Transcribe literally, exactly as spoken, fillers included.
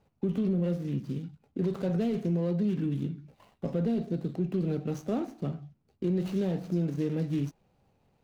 культурном развитии. И вот когда эти молодые люди попадают в это культурное пространство и начинают с ним взаимодействовать,